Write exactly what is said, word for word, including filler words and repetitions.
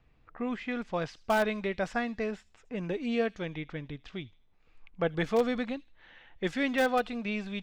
crucial for aspiring data scientists in the year twenty twenty-three. But before we begin, if you enjoy watching these videos,